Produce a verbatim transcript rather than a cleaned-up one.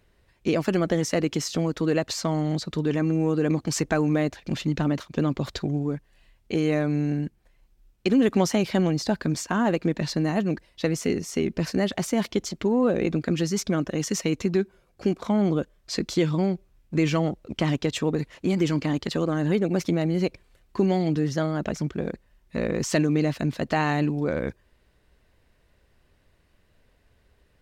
Et en fait, je m'intéressais à des questions autour de l'absence, autour de l'amour, de l'amour qu'on ne sait pas où mettre, qu'on finit par mettre un peu n'importe où. Et, euh, et donc, j'ai commencé à écrire mon histoire comme ça, avec mes personnages. Donc, j'avais ces, ces personnages assez archétypaux. Et donc, comme je disais, ce qui m'a intéressé, ça a été de comprendre ce qui rend des gens caricaturaux. Il y a des gens caricaturaux dans la vraie vie. Donc, moi, ce qui m'a amusé, c'est comment on devient, par exemple, euh, Salomé la femme fatale ou... Euh,